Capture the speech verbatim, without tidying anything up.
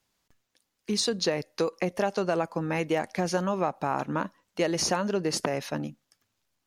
Il soggetto è tratto dalla commedia "Casanova a Parma" di Alessandro De Stefani.